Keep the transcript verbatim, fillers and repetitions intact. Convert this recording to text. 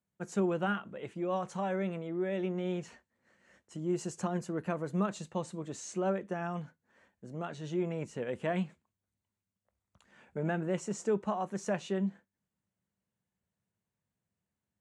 But all with that, but if you are tiring and you really need to use this time to recover as much as possible, just slow it down as much as you need to, okay? Remember, this is still part of the session.